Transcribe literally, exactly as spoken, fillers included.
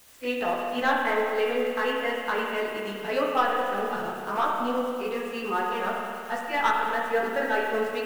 State of Iraq and Levant I S I L इति भयोत्पादकसमूहः Hamas news agency मार्गेण अस्य आक्रमणस्य उत्तरदायित्वं स्वीकृतवान्।